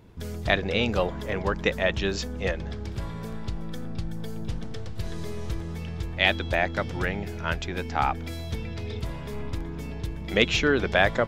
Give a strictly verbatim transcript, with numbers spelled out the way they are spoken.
at an angle and work the edges in. Add the backup ring onto the top. Make sure the backup